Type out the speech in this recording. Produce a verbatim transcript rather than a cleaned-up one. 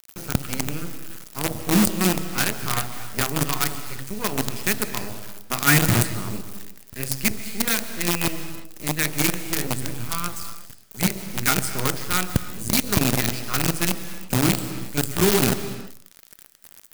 Verträge auch unseren Alltag, ja unsere Architektur, unseren Städtebau beeinflusst haben. Es gibt hier in, in der Gegend hier im Südharz, wie in ganz Deutschland, Siedlungen, die entstanden sind durch Geflohene.